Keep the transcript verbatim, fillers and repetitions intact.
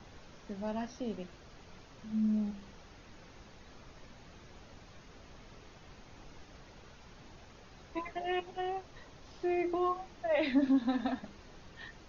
素晴らしいです。うん。えー、すごい。